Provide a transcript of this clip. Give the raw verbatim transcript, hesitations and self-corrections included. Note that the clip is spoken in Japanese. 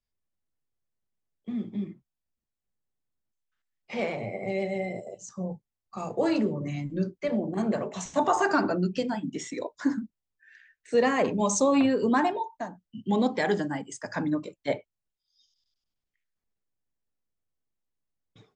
うんうん。へえ、そうか。オイルをね、塗ってもなんだろう、パサパサ感が抜けないんですよ。辛い。もうそういう生まれ持ったものってあるじゃないですか、髪の毛って。